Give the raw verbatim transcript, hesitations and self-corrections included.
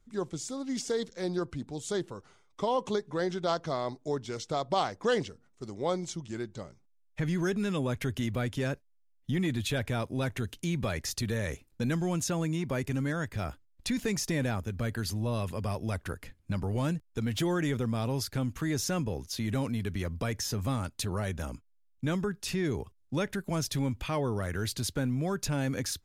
your facility safe and your people safer. Call click Grainger dot com or just stop by. Grainger, for the ones who get it done. Have you ridden an electric e-bike yet? You need to check out Electric E-Bikes today, the number one selling e-bike in America. Two things stand out that bikers love about Electric. Number one, the majority of their models come pre-assembled, so you don't need to be a bike savant to ride them. Number two, Electric wants to empower riders to spend more time exploring